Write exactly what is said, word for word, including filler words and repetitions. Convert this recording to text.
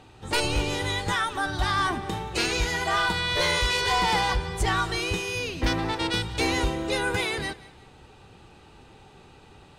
Feeling I'm alive, get up, baby. Tell me if you're really